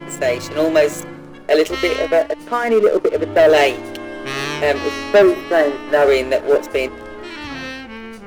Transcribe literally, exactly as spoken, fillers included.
station, almost a little bit of a, a tiny little bit of a dull ache. Um, it's very strange knowing that what's been